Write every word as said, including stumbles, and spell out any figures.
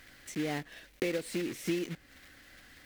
Pero sí, sí.